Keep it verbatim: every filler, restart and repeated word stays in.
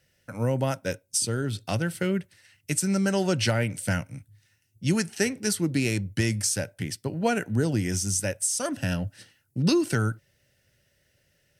robot that serves other food, it's in the middle of a giant fountain. You would think this would be a big set piece, but what it really is is that somehow Luther